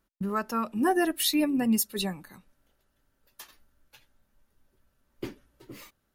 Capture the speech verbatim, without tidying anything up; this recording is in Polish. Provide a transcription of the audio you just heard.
"Była to nader przyjemna niespodzianka."